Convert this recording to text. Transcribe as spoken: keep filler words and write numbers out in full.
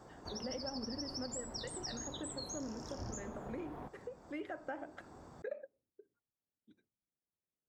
وتلاقي بقى مدرس ماده يبقى داخل انا خدت الحصه من مستر فلان، طب ليه؟ ليه خدتها؟